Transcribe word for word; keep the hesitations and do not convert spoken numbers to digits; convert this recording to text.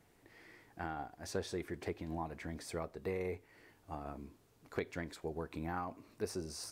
uh, especially if you're taking a lot of drinks throughout the day, um, quick drinks while working out. This is